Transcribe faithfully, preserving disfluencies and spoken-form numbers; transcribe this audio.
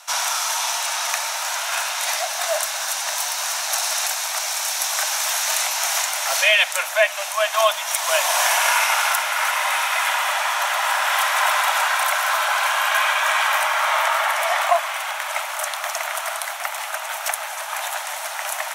Va bene, perfetto, due dodici questo.